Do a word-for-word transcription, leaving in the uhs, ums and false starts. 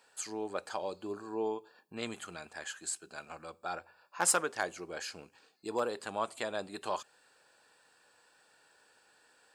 رو و تعادل رو نمیتونن تشخیص بدن. حالا بر حسب تجربهشون یه بار اعتماد کردن دیگه تا